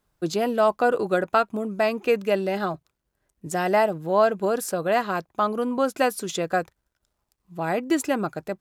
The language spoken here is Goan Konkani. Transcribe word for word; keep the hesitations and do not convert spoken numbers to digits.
म्हजें लॉकर उगडपाक म्हूण बँकेत गेल्लें हांव, जाल्यार वरभर सगळे हात पांगरून बसल्यात सुशेगाद. वायट दिसलें म्हाका तें पळोवन.